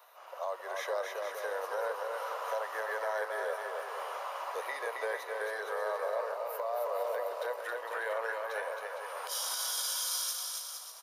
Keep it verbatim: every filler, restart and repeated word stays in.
I'll get a shot at you here in a minute, kind of give you an idea. The heat index today is around one hundred five. I think the temperature is going to be one hundred ten.